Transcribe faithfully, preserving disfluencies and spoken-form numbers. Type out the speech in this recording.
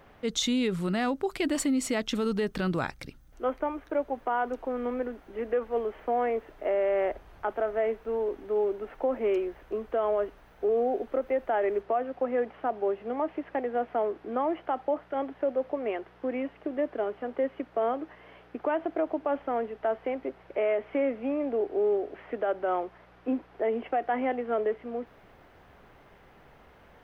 Efetivo, né? O porquê dessa iniciativa do Detran do Acre? Nós estamos preocupados com o número de devoluções é, através do, do, dos correios. Então, o, o proprietário ele pode ocorrer o dessabojo numa fiscalização, não está portando o seu documento. Por isso que o Detran se antecipando e com essa preocupação de estar sempre é, servindo o cidadão, a gente vai estar realizando esse